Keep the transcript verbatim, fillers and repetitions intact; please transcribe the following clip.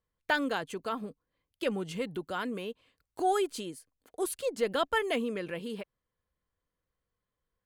تنگ آ چکا ہوں کہ مجھے دکان میں کوئی چیز اس کی جگہ پر نہیں مل رہی ہے۔